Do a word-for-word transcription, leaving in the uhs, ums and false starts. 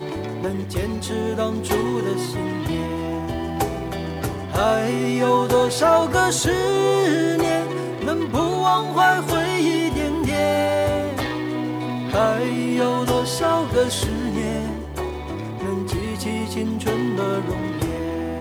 能坚持当初的信念。还有多少个十年能不忘怀回一点点？还有多少个十年能记起青春的容颜？